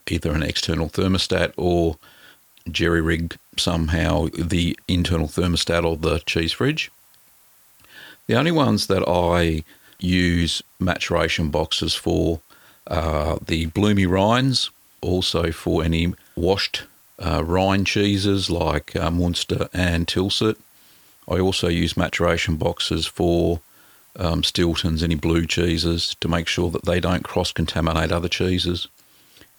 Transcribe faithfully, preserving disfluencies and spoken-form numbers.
either an external thermostat or jerry-rig somehow the internal thermostat or the cheese fridge. The only ones that I use maturation boxes for are the bloomy rinds, also for any washed uh, rind cheeses like uh, Munster and Tilsit. I also use maturation boxes for um, Stiltons, any blue cheeses, to make sure that they don't cross-contaminate other cheeses.